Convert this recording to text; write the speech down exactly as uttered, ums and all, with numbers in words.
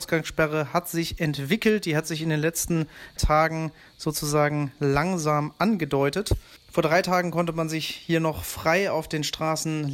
Ausgangssperre hat sich entwickelt, die hat sich in den letzten Tagen sozusagen langsam angedeutet. Vor drei Tagen konnte man sich hier noch frei auf den Straßen